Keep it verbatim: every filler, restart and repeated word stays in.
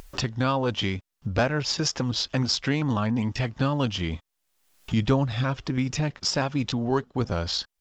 technology, better systems and streamlining technology. You don't have to be tech-savvy to work with us.